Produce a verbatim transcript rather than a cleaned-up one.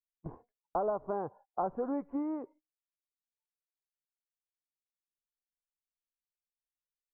à la fin, à celui qui